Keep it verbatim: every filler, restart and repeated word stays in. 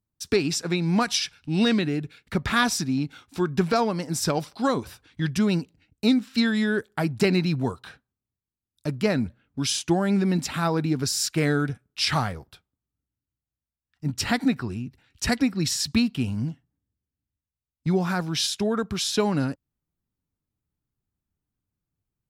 space of a much limited capacity for development and self-growth. You're doing inferior identity work. Again, restoring the mentality of a scared child. And technically, technically speaking, you will have restored a persona